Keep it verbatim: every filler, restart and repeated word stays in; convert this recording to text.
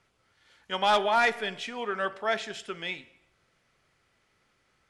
You know, my wife and children are precious to me.